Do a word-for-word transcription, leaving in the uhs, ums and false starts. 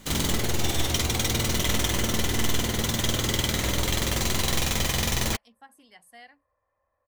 Es fácil de hacer.